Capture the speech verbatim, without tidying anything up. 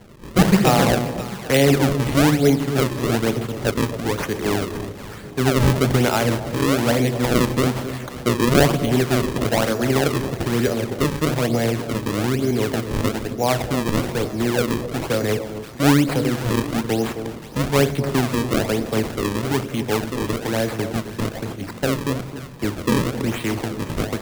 Um, and June went to the yesterday. There was a book of items through Atlantic University. So we walked the University of Hawaii Arena, which is situated on the coastal homeland of the Honolulu, Northern Pacific, Washington, D C, New York, Tucson, three southern peoples. These rights continue to be in place for indigenous peoples to recognize their deep sense of these countries, their appreciation